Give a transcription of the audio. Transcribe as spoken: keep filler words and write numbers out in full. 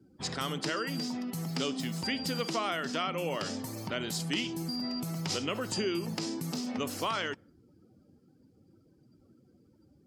commentary? Go to feet to the fire dot org. That is feet, the number two, the fire.